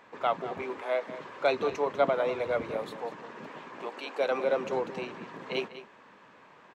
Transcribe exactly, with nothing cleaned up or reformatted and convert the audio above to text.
काकू भी उठा है। कल तो चोट का पता नहीं लगा भैया उसको, क्योंकि गरम गरम चोट थी। एक